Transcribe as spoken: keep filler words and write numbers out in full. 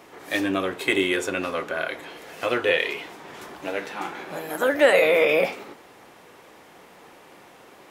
And another kitty is in another bag. Another day. Another time. Another day.